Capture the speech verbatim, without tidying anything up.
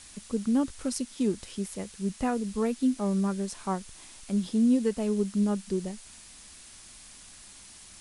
I could not prosecute, he said, without breaking our mother's heart, and he knew that I would not do that.